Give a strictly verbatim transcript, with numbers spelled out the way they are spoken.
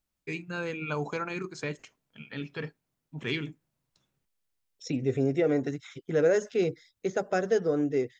digna del agujero negro que se ha hecho en, en la historia. Increíble. Sí, definitivamente. Sí. Y la verdad es que esa parte donde